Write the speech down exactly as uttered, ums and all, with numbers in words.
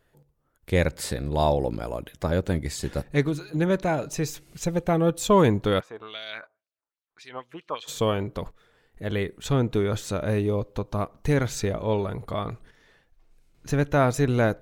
Kertsin laulumelodi, tai jotenkin sitä. Ei kun ne vetää, siis se vetää noita sointuja silleen, siinä on vitossointu, eli sointu, jossa ei ole tota terssiä ollenkaan. Se vetää silleen, että